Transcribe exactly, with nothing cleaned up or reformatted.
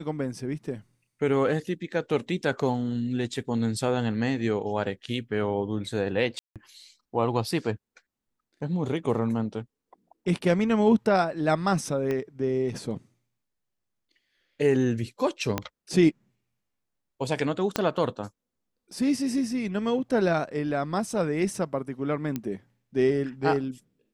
me convence, ¿viste? Pero es típica tortita con leche condensada en el medio, o arequipe, o dulce de leche, o algo así, pues. Es muy rico realmente. Es que a mí no me gusta la masa de, de eso. El bizcocho. Sí. O sea, que no te gusta la torta. Sí, sí, sí, sí. No me gusta la, eh, la masa de esa particularmente. Del, Ah, del,